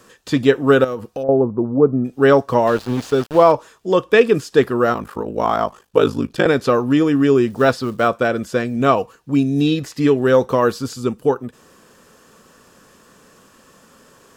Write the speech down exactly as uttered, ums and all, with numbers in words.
to get rid of all of the wooden rail cars. And he says, well, look, they can stick around for a while. But his lieutenants are really, really aggressive about that and saying, no, we need steel rail cars. This is important.